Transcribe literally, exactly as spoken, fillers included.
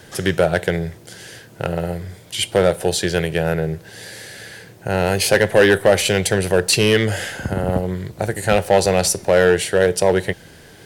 to be back and uh, just play that full season again. And uh, second part of your question in terms of our team, um, I think it kind of falls on us, the players, right? It's all we can.